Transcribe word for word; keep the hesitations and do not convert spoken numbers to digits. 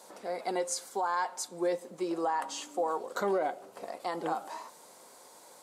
Okay, and it's flat with the latch forward. Correct. Okay, and up.